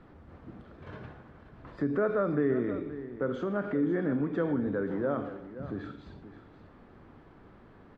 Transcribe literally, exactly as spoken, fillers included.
Se tratan de personas que viven en mucha vulnerabilidad.